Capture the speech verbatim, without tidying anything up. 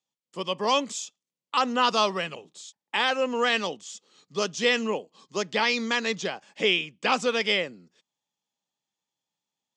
For the Bronx, another Reynolds. Adam Reynolds, the general, the game manager. He does it again.